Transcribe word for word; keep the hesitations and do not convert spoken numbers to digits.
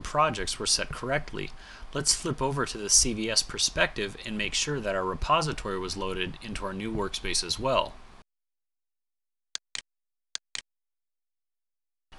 projects were set correctly. Let's flip over to the C V S perspective and make sure that our repository was loaded into our new workspace as well.